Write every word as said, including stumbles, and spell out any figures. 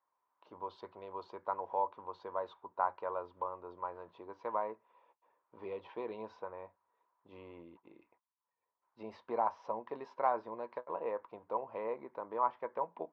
que você, que nem você tá no rock, você vai escutar aquelas bandas mais antigas, você vai ver a diferença, né? De, de inspiração que eles traziam naquela época. Então, reggae também, eu acho que até um pouco